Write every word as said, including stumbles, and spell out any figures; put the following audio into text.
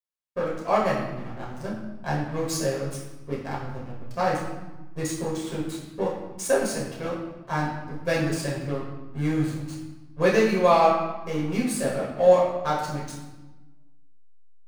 for organic antigen and growth cells with antigen hepatitis. This course suits both cell-central and vendor-central users, whether you are a new seller or Aptinyx